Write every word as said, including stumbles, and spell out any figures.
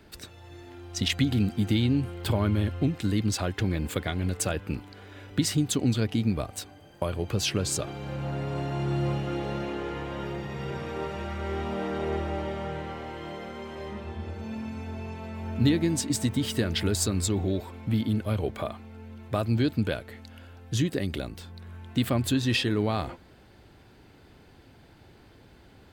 Sie spiegeln Ideen, Träume und Lebenshaltungen vergangener Zeiten bis hin zu unserer Gegenwart, Europas Schlösser. Nirgends ist die Dichte an Schlössern so hoch wie in Europa. Baden-Württemberg, Südengland, die französische Loire,